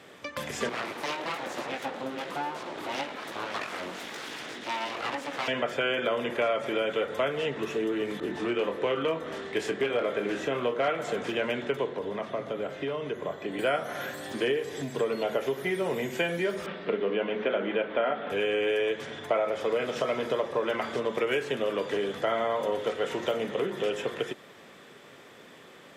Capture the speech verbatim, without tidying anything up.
que se mantenga el servicio público de También va a ser la única ciudad de toda España, incluso incluidos los pueblos, que se pierda la televisión local sencillamente pues, por una falta de acción, de proactividad, de un problema que ha surgido, un incendio, pero que obviamente la vida está eh, para resolver no solamente los problemas que uno prevé, sino lo que, está, o que resultan imprevistos. Eso es